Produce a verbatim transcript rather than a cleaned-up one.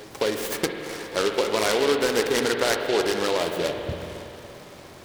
Placed, I repl- when I ordered them, they came in a pack four. Didn't realize that.